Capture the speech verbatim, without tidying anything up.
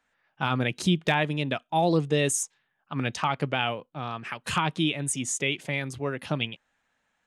I'm going to keep diving into all of this. I'm going to talk about um, how cocky N C State fans were coming